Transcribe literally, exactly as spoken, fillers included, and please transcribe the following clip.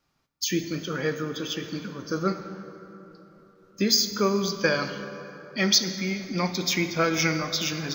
treatment or heavy water treatment or whatever. This caused the M C P not to treat hydrogen and oxygen as